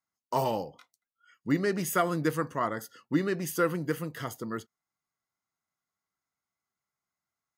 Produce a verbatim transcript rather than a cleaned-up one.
all. We may be selling different products. We may be serving different customers.